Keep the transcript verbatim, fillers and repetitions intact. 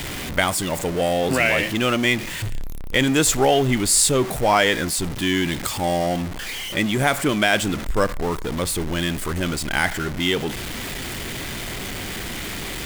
bouncing off the walls. Right. And like, you know what I mean? And in this role, he was so quiet and subdued and calm. And you have to imagine the prep work that must have went in for him as an actor to be able to